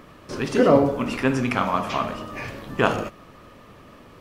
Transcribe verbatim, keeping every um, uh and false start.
Richtig? Genau. Und ich grinse in die Kamera und freue mich. Ja.